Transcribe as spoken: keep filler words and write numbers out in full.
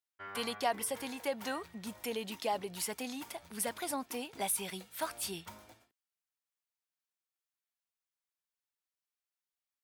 Télécable Satellite Hebdo, guide télé du câble et du satellite, vous a présenté la série Fortier.